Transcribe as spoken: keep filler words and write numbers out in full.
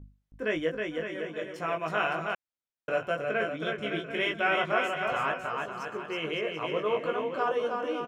तत्र यत्र यत्र गच्छामः तत्र वीथि विक्रेतारः संस्कृतेः अवलोकनं कारयन्ति।